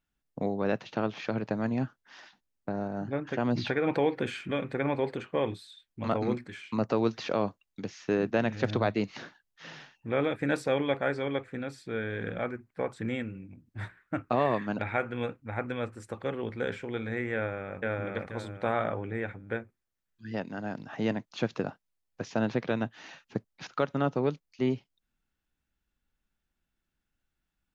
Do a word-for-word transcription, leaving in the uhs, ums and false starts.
وبدأت أشتغل في شهر تمانية. لا انت فخمس انت ش... كده ما طولتش، لا انت كده ما طولتش خالص، ما ما ما طولتش. ما طولتش اه، بس ده أنا اكتشفته يا- بعدين. لا لا، في ناس اقول لك، عايز اقول لك في ناس آه، قعدت تقعد سنين اه ما أنا لحد ما لحد ما تستقر وتلاقي الشغل اللي هي في مجال التخصص بتاعها او اللي هي حباه. يعني أنا هي أنا اكتشفت ده. بس أنا الفكرة أنا فك- افتكرت إن أنا طولت ليه.